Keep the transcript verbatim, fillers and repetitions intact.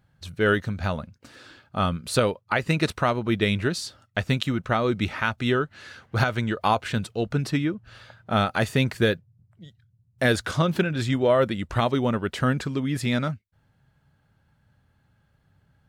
It's very compelling. Um, so I think it's probably dangerous. I think you would probably be happier having your options open to you. Uh, I think that as confident as you are that you probably want to return to Louisiana,